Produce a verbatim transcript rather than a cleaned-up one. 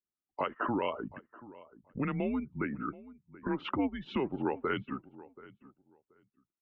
I cried. When a moment later, Praskovy Sovorov entered.